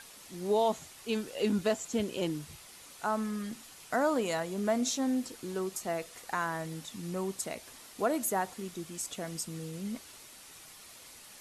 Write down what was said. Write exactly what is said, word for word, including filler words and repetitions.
worth in investing in? Um, earlier you mentioned low-tech and no-tech. What exactly do these terms mean?